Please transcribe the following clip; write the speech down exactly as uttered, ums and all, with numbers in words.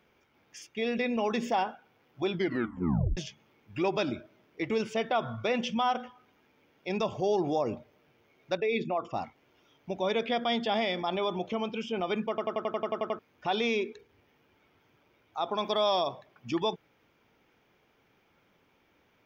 skilled in Odisha will be recognized globally. It will set a benchmark in the whole world. The day is not far. मु कहि रखिया पई चाहे माननीय मुख्यमंत्री श्री नवीन पटनायक खाली आपणकर युवक